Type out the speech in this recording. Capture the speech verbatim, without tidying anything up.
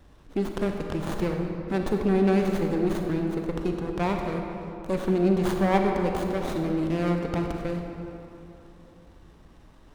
She was perfectly still, and took no notice of the whisperings of the people about her, or from an indescribable expression in the air of the battlefield.